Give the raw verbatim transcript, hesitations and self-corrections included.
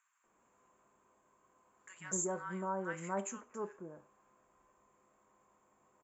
Да я знаю, нафиг что ты.